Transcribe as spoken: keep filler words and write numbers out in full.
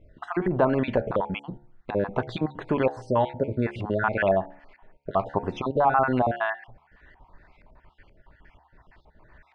którymi danymi takimi, takimi, które są pewnie w miarę łatwo wyciągalne,